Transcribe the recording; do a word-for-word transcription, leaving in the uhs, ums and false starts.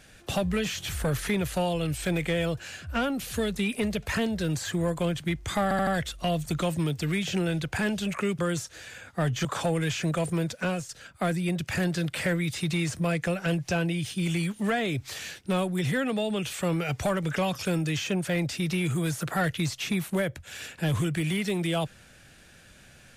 published for Fianna Fáil and Fine Gael and for the independents who are going to be part of the government. The regional independent groupers are the coalition government, as are the independent Kerry T Ds Michael and Danny Healy-Rae. Now, we'll hear in a moment from uh, Paula McLaughlin, the Sinn Féin T D, who is the party's chief whip, uh, who will be leading the opposition.